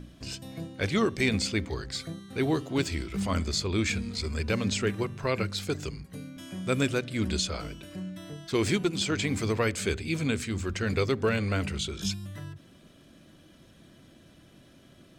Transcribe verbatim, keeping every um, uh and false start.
At European Sleepworks, they work with you to find the solutions and they demonstrate what products fit them. Then they let you decide. So if you've been searching for the right fit, even if you've returned other brand mattresses,